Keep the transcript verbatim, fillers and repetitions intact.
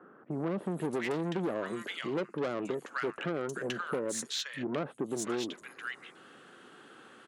He went into the room beyond, looked round it, returned, and said, "You must have been dreaming."